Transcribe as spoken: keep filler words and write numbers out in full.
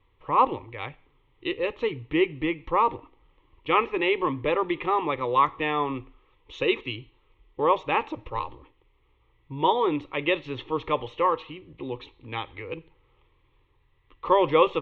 Problem, guy. It, that's a big, big problem. Jonathan Abram better become like a lockdown safety, or else that's a problem. Mullins, I get it's his first couple starts. He looks not good. Karl Joseph